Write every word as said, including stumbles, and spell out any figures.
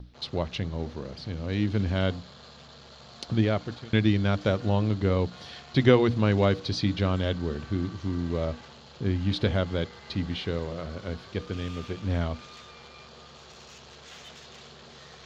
watching over us. You know, I even had the opportunity not that long ago to go with my wife to see John Edward, who who uh, used to have that T V show. Uh, I forget the name of it now.